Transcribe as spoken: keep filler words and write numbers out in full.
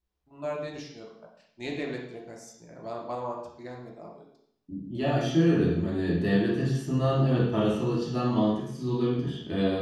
Bunlar diye düşünüyorum ben. Niye devlet direkt açsın yani? Bana, bana mantıklı gelmedi abi. Ya şöyle dedim, hani devlet açısından evet parasal açıdan mantıksız olabilir. Ee,